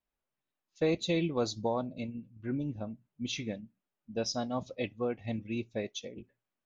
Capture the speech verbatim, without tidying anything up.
Fairchild was born in Birmingham, Michigan, the son of Edward Henry Fairchild.